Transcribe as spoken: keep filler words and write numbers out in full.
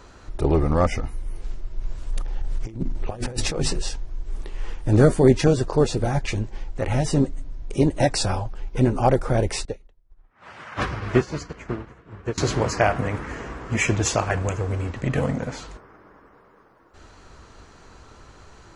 to live in Russia. Life has choices. And therefore he chose a course of action that has him in exile in an autocratic state. This is the truth. This is what's happening. You should decide whether we need to be doing this.